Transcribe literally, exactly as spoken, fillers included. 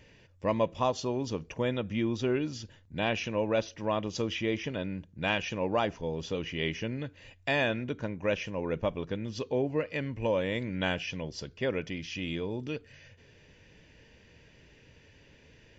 From apostles of twin abusers, National Restaurant Association and National Rifle Association, and congressional Republicans over-employing National Security Shield,